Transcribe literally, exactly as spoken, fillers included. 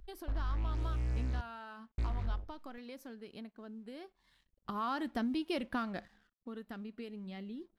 சொல்லுது ஆமா ஆமா எங்க அவங்க அப்பா குரல்லே சொல்லுது எனக்கு வந்து ஆறு தம்பிக்கு இருக்காங்க. ஒரு தம்பி பேரு ஞலி,